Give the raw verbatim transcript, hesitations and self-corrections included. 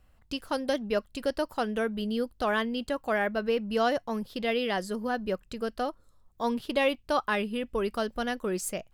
শক্তি খণ্ডত ব্যক্তিগত খণ্ডৰ বিনিয়োগ ত্বৰান্বিত কৰাৰ বাবে ব্যয় অংশীদাৰী ৰাজহুৱা ব্যক্তিগত অংশীদাৰিত্ব আৰ্হিৰ পৰিকল্পনা কৰিছে।